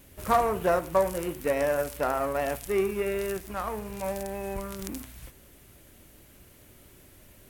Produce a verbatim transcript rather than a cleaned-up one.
Cause of Boney's death I left thee is no more.